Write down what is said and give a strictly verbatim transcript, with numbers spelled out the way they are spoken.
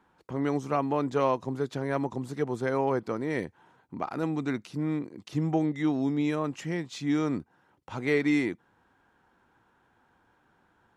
박명수를 한번 저 검색창에 한번 검색해 보세요 했더니 많은 분들 김 김봉규, 우미연, 최지은, 박예리